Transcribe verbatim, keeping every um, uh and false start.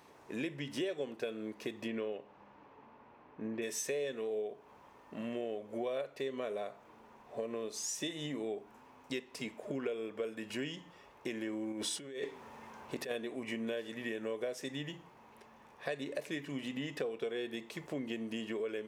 lebbi jeegom tan keddino nde seeno mo Guatemala hono C E O ƴetti kuulal balɗe joyi e lewru suwe hitande ujunnaji ɗiɗi e nogas e ɗiɗi haɗi athlète uji ɗi tawtorede kippu gendijo olympique